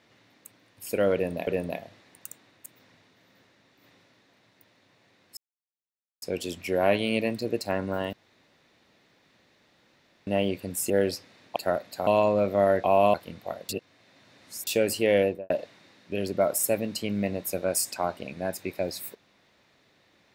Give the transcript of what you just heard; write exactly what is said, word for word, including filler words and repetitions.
throw it in there. Put it in there. So just dragging it into the timeline. Now you can see there's all of our all talking parts. It shows here that there's about seventeen minutes of us talking. That's because